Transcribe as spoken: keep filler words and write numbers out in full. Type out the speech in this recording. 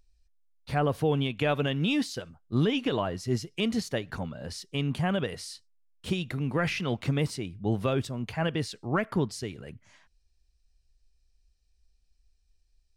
California Governor Newsom legalizes interstate commerce in cannabis. Key congressional committee will vote on cannabis record sealing.